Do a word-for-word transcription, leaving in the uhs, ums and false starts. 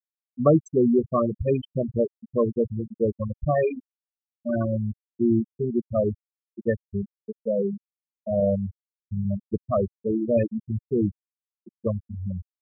mostly you'll find a page template controls everything that goes on the page, and the single post suggested to go on um, the post. So there you can see it's gone from here.